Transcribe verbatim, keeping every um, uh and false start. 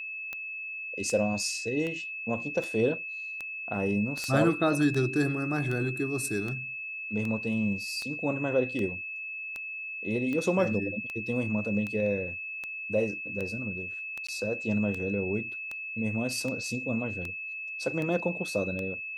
Isso era uma seis, uma quinta-feira. Aí no Mas no sábado, caso aí, teu teu irmão é mais velho que você, né? meu irmão tem cinco anos mais velho que eu. Ele, eu sou o mais novo, né? Entendi. Eu tenho uma irmã também que é dez dez anos, meu Deus. Sete anos mais velho, é oito. Meu irmão é cinco anos mais velho. Só que minha irmã é concursada, né?